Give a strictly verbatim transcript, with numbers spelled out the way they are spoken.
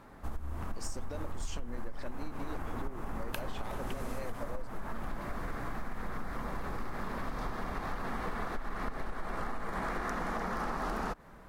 استخدامك للسوشيال ميديا تخليه ليه حدود، ما يبقاش عدد لا نهائي خلاص.